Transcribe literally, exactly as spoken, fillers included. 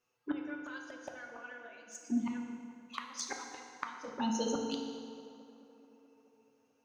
Microplastics in our waterways can have catastrophic consequences on people.